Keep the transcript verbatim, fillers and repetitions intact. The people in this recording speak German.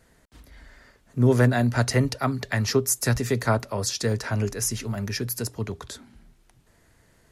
Nur wenn ein Patentamt ein Schutzzertifikat ausstellt, handelt es sich um ein geschütztes Produkt.